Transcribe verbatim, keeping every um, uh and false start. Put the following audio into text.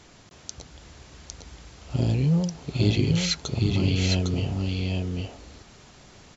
орел и решка майами